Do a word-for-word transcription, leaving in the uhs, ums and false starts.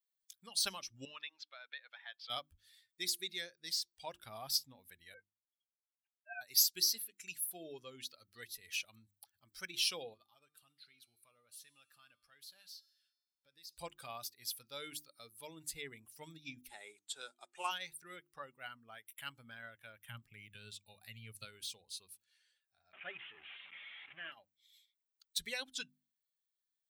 not so much warnings, but a bit of a heads up. This video, this podcast, not a video, uh, is specifically for those that are British. I'm I'm pretty sure that other countries will follow a similar kind of process, but this podcast is for those that are volunteering from the U K to apply through a program like Camp America, Camp Leaders, or any of those sorts of uh, places. Now, to be able to